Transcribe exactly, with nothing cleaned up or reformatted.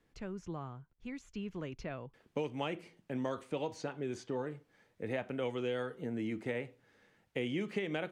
Toe's Law. Here's Steve Leto. Both Mike and Mark Phillips sent me the story. It happened over there in the U K. A U K medical